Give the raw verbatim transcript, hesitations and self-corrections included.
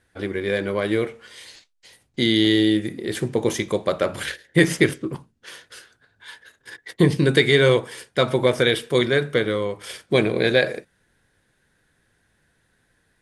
la librería de Nueva York y es un poco psicópata, por decirlo. No te quiero tampoco hacer spoiler, pero bueno, era-